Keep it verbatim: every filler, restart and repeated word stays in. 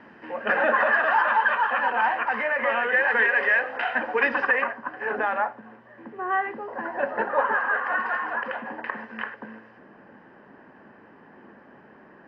Again, again, again, again, again. What did you say, Zara? Mahal ko kayo.